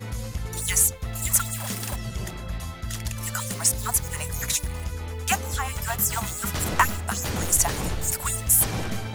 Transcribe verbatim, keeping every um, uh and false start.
Yes, it's on you. You got the responsibility, actually. Get the hired goods you'll have to act about this time with Queens.